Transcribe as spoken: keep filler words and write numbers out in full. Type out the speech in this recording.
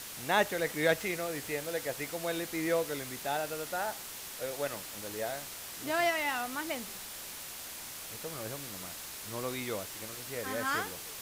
Nacho le escribió a Chino diciéndole que así como él le pidió que lo invitara, ta, ta, ta, eh, bueno, en realidad... Ya, ya, ya, más lento. Esto me lo dijo mi mamá, no lo vi yo, así que no sé si debería Ajá. decirlo.